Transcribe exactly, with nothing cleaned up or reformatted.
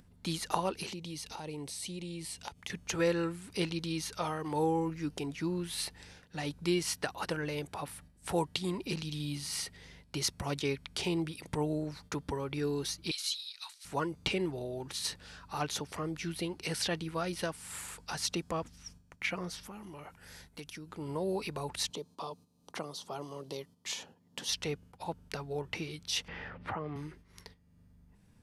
These all L E Ds are in series, up to twelve L E Ds or more you can use. Like this, the other lamp of fourteen L E Ds. This project can be improved to produce A C of one hundred ten volts, also from using extra device of a step-up transformer. That you know about step-up transformer, that to step up the voltage from